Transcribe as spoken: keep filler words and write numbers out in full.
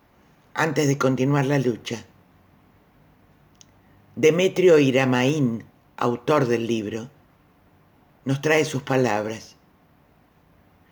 Antes de continuar la lucha. Demetrio Iramaín, autor del libro, nos trae sus palabras.